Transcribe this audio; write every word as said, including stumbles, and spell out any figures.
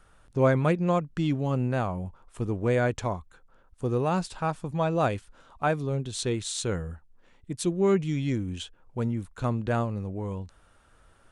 though I might not be one now for the way I talk. For the last half of my life I've learned to say sir. It's a word you use when you've come down in the world.